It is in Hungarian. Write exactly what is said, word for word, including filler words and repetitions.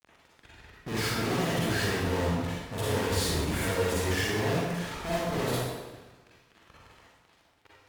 És ha lehetőség van az orvoszó kifejezésére, akkor